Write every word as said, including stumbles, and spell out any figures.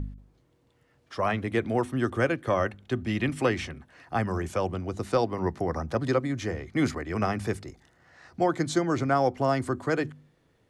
Trying to get more from your credit card to beat inflation. I'm Murray Feldman with the Feldman Report on W W J News Radio nine fifty. More consumers are now applying for credit